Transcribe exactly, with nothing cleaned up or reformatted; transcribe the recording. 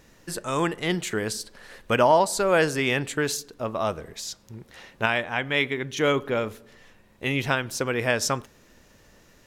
his own interest, but also as the interest of others. Now, I, I make a joke of anytime somebody has something